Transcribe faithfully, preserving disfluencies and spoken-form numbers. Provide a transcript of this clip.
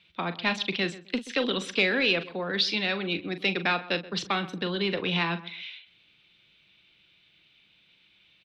podcast because it's a little scary, of course, you know, when you would think about the responsibility that we have.